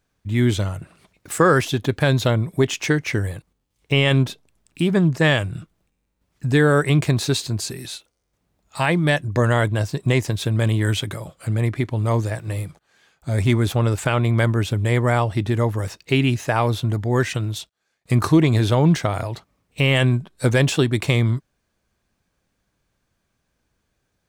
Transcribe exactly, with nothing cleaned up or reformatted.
views on. First, it depends on which church you're in. And even then, there are inconsistencies. I met Bernard Nathanson many years ago, and many people know that name. Uh, he was one of the founding members of NARAL. He did over eighty thousand abortions, including his own child, and eventually became